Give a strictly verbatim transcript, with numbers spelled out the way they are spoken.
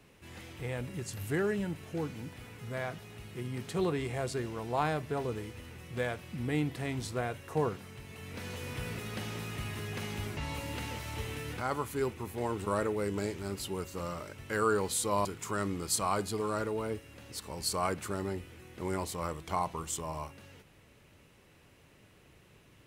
And it's very important that a utility has a reliability that maintains that corridor. Haverfield performs right-of-way maintenance with uh, aerial saws that trim the sides of the right-of-way. It's called side trimming. And we also have a topper saw.